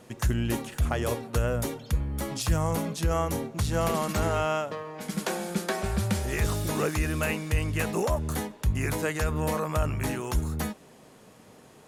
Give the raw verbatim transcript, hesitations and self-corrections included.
Bir kunlik hayotda jon jon jona. Eh, uravermang menga do'q, ertaga bormanmi yo'q.